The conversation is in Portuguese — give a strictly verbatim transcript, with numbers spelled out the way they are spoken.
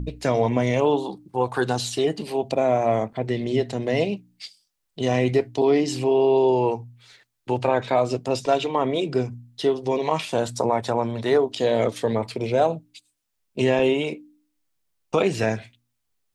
Então, amanhã eu vou acordar cedo, vou pra academia também, e aí depois vou vou para casa, pra cidade de uma amiga, que eu vou numa festa lá que ela me deu, que é a formatura dela. E aí, pois é.